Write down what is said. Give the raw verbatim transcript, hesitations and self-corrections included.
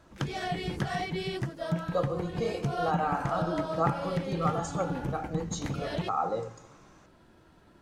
Dopodiché la rana adulta continua la sua vita nel ciclo vitale.